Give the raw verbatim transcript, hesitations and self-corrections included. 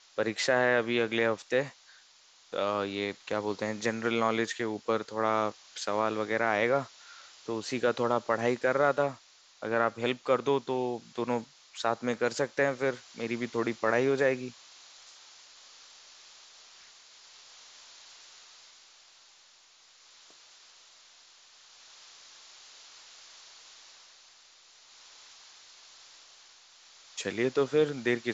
परीक्षा है अभी अगले हफ्ते। तो ये क्या बोलते हैं, जनरल नॉलेज के ऊपर थोड़ा सवाल वगैरह आएगा, तो उसी का थोड़ा पढ़ाई कर रहा था। अगर आप हेल्प कर दो तो दोनों साथ में कर सकते हैं, फिर मेरी भी थोड़ी पढ़ाई हो जाएगी। चलिए तो फिर देर की